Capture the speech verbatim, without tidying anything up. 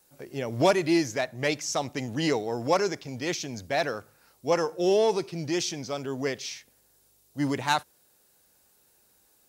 you know, what it is that makes something real, or what are the conditions better? What are all the conditions under which we would have